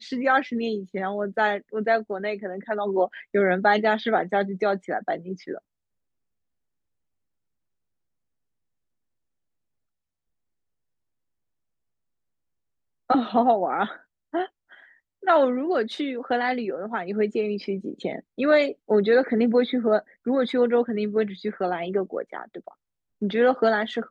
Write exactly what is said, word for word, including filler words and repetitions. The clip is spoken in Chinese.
十几二十年以前，我在我在国内可能看到过有人搬家是把家具吊起来搬进去的。哦，好好玩啊！那我如果去荷兰旅游的话，你会建议去几天？因为我觉得肯定不会去荷，如果去欧洲，肯定不会只去荷兰一个国家，对吧？你觉得荷兰是